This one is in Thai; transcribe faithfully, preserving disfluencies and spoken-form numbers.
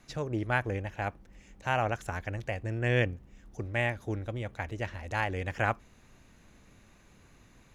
โชคดีมากเลยนะครับถ้าเรารักษากันตั้งแต่เนิ่นๆคุณแม่คุณก็มีโอกาสที่จะหายได้เลยนะครับ